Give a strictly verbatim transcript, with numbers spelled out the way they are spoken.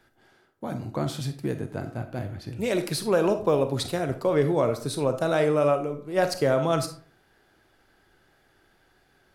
vaimon kanssa sitten vietetään tämä päivä sillä. Niin, eli sulla ei loppujen lopuksi käynyt kovin huonosti. Sulla on tällä illalla jätskiä ja mans